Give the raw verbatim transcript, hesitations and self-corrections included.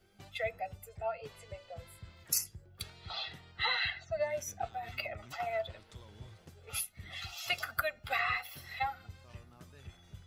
Shrek as it is now eighty members. So guys, I'm back and I'm tired. Take a good bath.